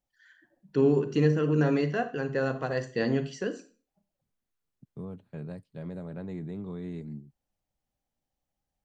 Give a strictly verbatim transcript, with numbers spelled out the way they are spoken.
¿Tú tienes alguna meta planteada para este año quizás? Yo, la verdad es que la meta más grande que tengo es,